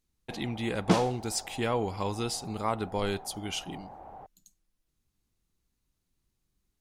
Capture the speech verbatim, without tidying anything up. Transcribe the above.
wird ihm die Erbauung des Kiau-Hauses in Radebeul zugeschrieben.